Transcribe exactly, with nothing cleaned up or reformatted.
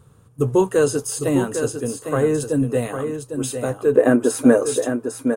The book as it stands has been praised and damned, respected and dismissed.